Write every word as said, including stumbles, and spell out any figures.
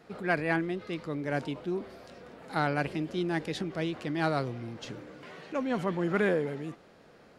Realmente con gratitud a la Argentina, que es un país que me ha dado mucho. Lo mío fue muy breve, ¿viste?